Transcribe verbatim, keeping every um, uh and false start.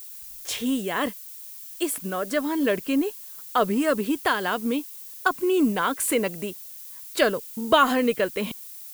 छी यार! इस नौजवान लड़के ने अभी अभी तालाब में अपनी नाक सिनक दी। चलो बाहर निकलते हैं।